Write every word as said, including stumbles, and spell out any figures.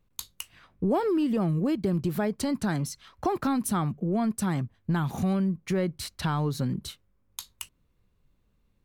one million wey dem divide ten times come count am one time na hundred thousand.